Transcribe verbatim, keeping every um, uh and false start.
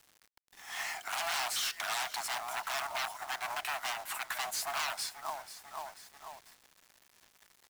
Venus strahlte sein Programm auch über die Mittelwellenfrequenzen aus.